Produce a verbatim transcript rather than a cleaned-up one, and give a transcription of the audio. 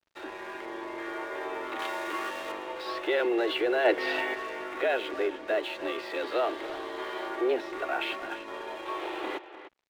С кем начинать каждый дачный сезон не страшно.